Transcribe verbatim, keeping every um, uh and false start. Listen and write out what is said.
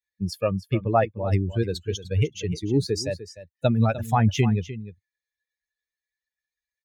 from people like while he was with us, Christopher Hitchens, who also said something like the fine-tuning of